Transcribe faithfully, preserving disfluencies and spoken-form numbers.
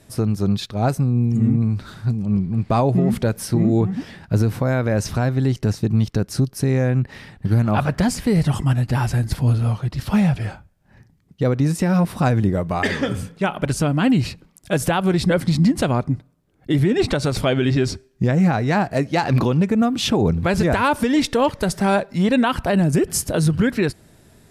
so, so ein Straßen- mhm. und, und Bauhof mhm. dazu. Mhm. Also Feuerwehr ist freiwillig, das wird nicht dazu zählen. Wir gehören auch aber das wäre doch mal eine Daseinsvorsorge, die Feuerwehr. Ja, aber dieses Jahr auf freiwilliger Basis. Ja, aber das meine ich. Also da würde ich einen öffentlichen Dienst erwarten. Ich will nicht, dass das freiwillig ist. Ja, ja, ja. Ja, im Grunde genommen schon. Weißt du, ja. Da will ich doch, dass da jede Nacht einer sitzt, also so blöd wie das